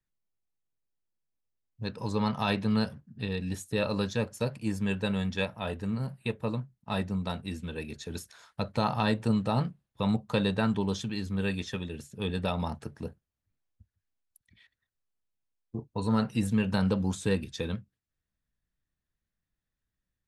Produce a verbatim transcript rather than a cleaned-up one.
Evet, o zaman Aydın'ı e, listeye alacaksak İzmir'den önce Aydın'ı yapalım. Aydın'dan İzmir'e geçeriz. Hatta Aydın'dan Pamukkale'den dolaşıp İzmir'e geçebiliriz. Öyle daha mantıklı. O zaman İzmir'den de Bursa'ya geçelim.